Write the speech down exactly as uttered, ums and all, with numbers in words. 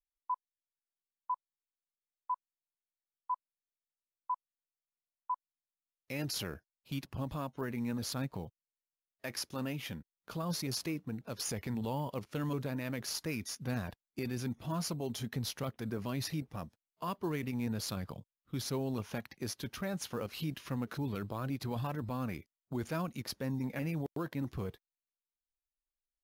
Answer: heat pump operating in a cycle. Explanation: Clausius' statement of second law of thermodynamics states that it is impossible to construct a device heat pump, operating in a cycle, whose sole effect is to transfer of heat from a cooler body to a hotter body, without expending any work input.